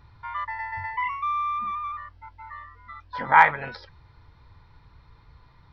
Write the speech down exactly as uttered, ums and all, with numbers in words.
Survival and